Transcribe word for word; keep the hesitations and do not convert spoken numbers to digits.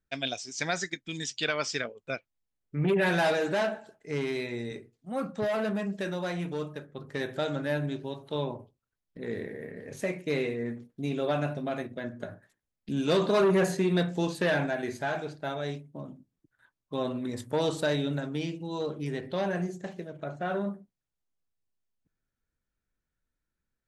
Ya me la sé. Se me hace que tú ni siquiera vas a ir a votar. Mira, la verdad, eh, muy probablemente no vaya y vote, porque de todas maneras mi voto eh, sé que ni lo van a tomar en cuenta. El otro día sí me puse a analizarlo, estaba ahí con, con mi esposa y un amigo, y de toda la lista que me pasaron,